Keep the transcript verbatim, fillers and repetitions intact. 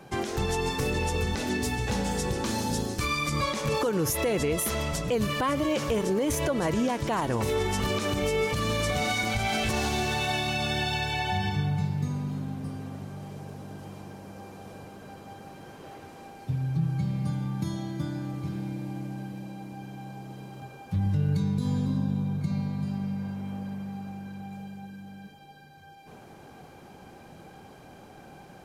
Con ustedes, el padre Ernesto María Caro.